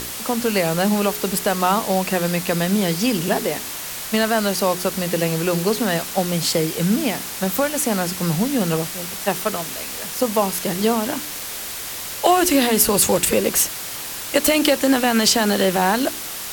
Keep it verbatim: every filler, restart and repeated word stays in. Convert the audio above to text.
kontrollerande. Hon vill ofta bestämma och hon kräver mycket av mig, men jag gillar det. Mina vänner sa också att de inte längre vill umgås med mig om min tjej är med. Men förr eller senare så kommer hon ju undra varför jag inte träffar dem längre. Så vad ska jag göra? Åh, jag tycker det här är så svårt, Felix. Jag tänker att dina vänner känner dig väl.